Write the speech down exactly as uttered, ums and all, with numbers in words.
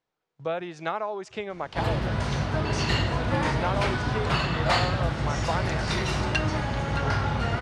but he's not always king of my calendar. He's not always king of my finances.